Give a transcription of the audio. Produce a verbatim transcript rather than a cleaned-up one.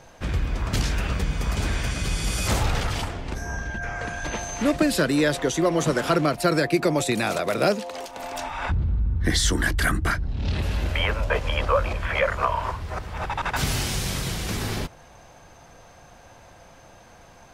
No pensarías que os íbamos a dejar marchar de aquí como si nada, ¿verdad? Es una trampa. Bienvenido al infierno.